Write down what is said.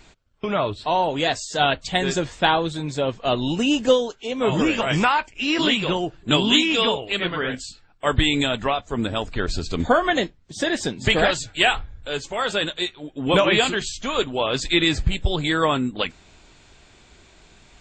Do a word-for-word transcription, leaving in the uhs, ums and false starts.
Who knows? Oh, yes, uh, tens the, of thousands of uh, legal immigrants. Oh, legal, right. Not illegal. Legal. No, legal, legal immigrants, immigrants are being uh, dropped from the healthcare system. Permanent citizens, Because, correct? yeah, as far as I know, it, what no, we understood was it is people here on, like,